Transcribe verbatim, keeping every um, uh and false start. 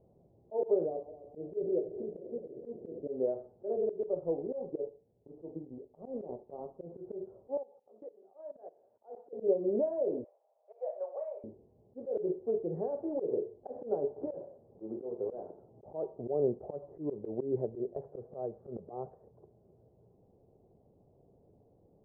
open it up, and there's going to be a piece of pieces in there. Then I'm going to give her her real gift, which will be the iMac box. And she'll say, oh, I'm getting an iMac. I say, nay, you're getting a Wii. You better be freaking happy with it. That's a nice gift. Here we go with the wrap. Part one and part two of the Wii have been exorcised from the box.